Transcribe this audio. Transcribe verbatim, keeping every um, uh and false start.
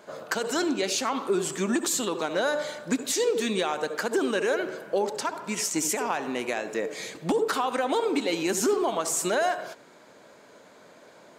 Kadın yaşam özgürlük sloganı bütün dünyada kadınların ortak bir sesi haline geldi. Bu kavramın bile yazılmamasını